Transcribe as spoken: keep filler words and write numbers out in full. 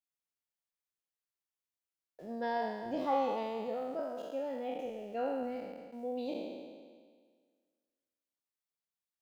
ما دي حقيقة يعني دي أكبر مشكلة هناك، إن الجو هناك مميت.